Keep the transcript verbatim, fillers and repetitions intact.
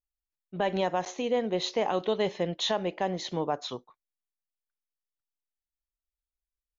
Baina baziren beste autodefentsa mekanismo batzuk.